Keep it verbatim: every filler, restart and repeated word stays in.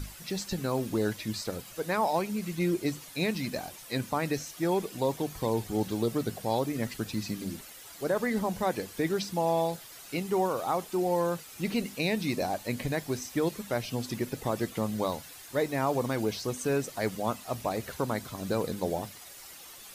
just to know where to start. But now all you need to do is Angie that and find a skilled local pro who will deliver the quality and expertise you need. Whatever your home project, big or small, indoor or outdoor, you can Angie that and connect with skilled professionals to get the project done well. Right now, one of my wish lists is I want a bike for my condo in Milwaukee.